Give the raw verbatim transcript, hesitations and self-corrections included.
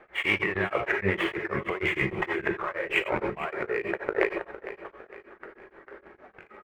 She did not finish the completion due to the crash on the bike.